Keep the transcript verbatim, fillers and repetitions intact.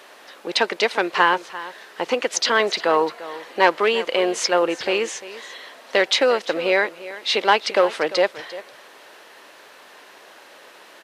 We took a different path. I think it's time to go. Now breathe in slowly, please. There are two of them here. She'd like to go for a dip.